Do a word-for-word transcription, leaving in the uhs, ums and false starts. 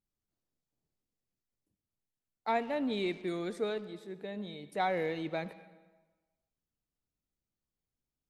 啊，那你比如说你是跟你家人一般